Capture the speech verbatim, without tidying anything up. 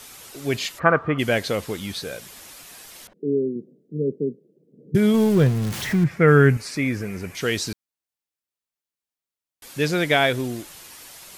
which kind of piggybacks off what you said. You know, for two and two-thirds seasons of Trace's, this is a guy who